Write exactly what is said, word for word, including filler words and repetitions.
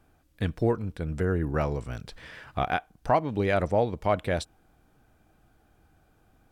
important and very relevant. Uh, probably out of all the podcasts